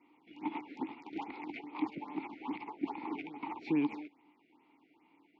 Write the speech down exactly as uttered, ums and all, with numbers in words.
Cheers.